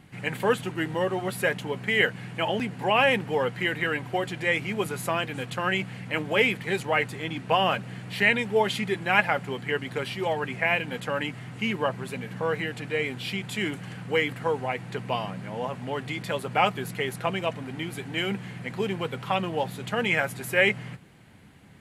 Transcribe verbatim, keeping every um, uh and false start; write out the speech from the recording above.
and first-degree murder were set to appear. Now, only Brian Gore appeared here in court today. He was assigned an attorney and waived his right to any bond. Shannon Gore, she did not have to appear because she already had an attorney. He represented her here today, and she, too, waived her right to bond. Now, we'll have more details about this case coming up on the news at noon, including what the Commonwealth's attorney has to say.